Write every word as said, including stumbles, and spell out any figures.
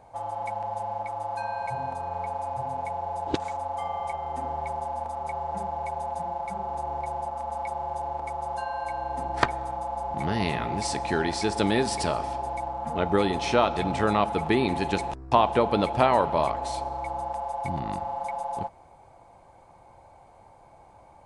Man, this security system is tough. My brilliant shot didn't turn off the beams, it just popped open the power box. Hmm.